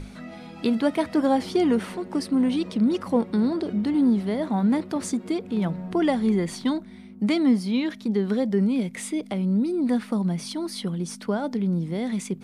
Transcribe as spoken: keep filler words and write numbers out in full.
Il doit cartographier le fond cosmologique micro-ondes de l'univers en intensité et en polarisation, des mesures qui devraient donner accès à une mine d'informations sur l'histoire de l'univers et ses